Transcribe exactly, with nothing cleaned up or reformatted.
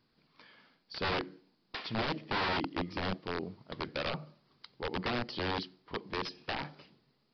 So to make the example a bit better, what we're going to do is put this back